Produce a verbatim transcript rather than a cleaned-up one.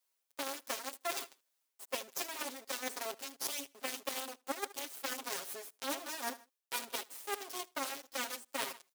Spend two hundred dollars on Gucci, Ray-Ban, or gift sunglasses online and get seventy-five dollars back